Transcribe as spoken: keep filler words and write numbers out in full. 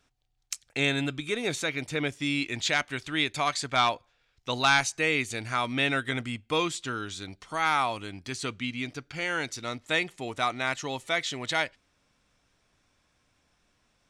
And in the beginning of Second Timothy, in chapter three, it talks about the last days and how men are going to be boasters and proud and disobedient to parents and unthankful, without natural affection, which I